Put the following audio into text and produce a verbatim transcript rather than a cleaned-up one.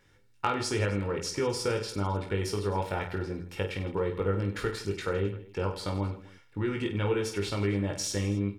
Obviously, having the right skill sets, knowledge base, those are all factors in catching a break. But are there any tricks of the trade to help someone to really get noticed, or somebody in that same